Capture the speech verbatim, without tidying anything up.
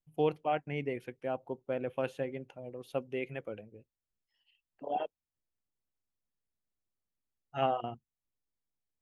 Fourth part नहीं देख सकते, आपको पहले फर्स्ट सेकंड थर्ड और सब देखने पड़ेंगे। तो आप, हाँ